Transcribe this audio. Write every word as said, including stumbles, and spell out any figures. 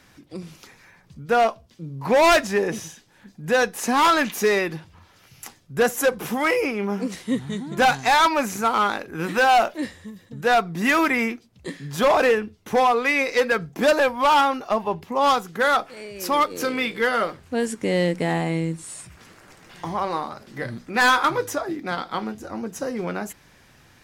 the gorgeous, the talented, the supreme, the Amazon, the the beauty, Jordan Pauline in the Billy round of applause. Girl, hey. Talk to me, girl. What's good, guys? Hold on, girl. Now I'm gonna tell you. Now I'm gonna I'm gonna tell you when I.